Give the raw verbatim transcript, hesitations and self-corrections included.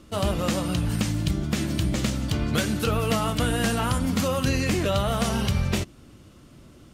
Mentre la melancolia